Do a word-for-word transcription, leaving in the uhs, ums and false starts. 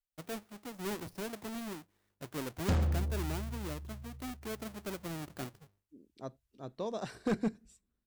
Otras frutas, no, ustedes le ponen, a que le ponen picante al mango y a otras frutas, ¿qué otras frutas le ponen picante? A, a todas.